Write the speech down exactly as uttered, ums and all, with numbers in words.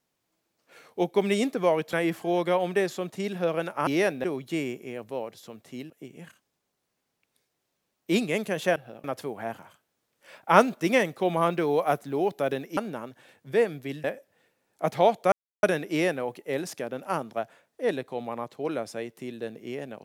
Och om ni inte varit med i fråga om det som tillhör en annan, då ge er vad som till er. Ingen kan känna två herrar. Antingen kommer han då att låta den annan, vem vill att hata den ene och älska den andra, eller kommer han att hålla sig till den ene